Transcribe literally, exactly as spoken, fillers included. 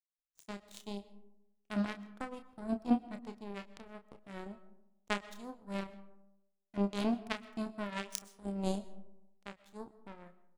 said she, dramatically pointing at the director of the band, that you were, and then casting her eyes upon me, that you are.